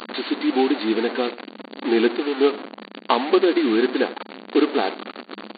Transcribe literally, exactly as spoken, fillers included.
Electricity board ജീവനക്കാർ നിലത്തുനിന്ന് അമ്പത് അടി ഉയരത്തിലാണ് ഒരു പ്ലാറ്റ്ഫോം.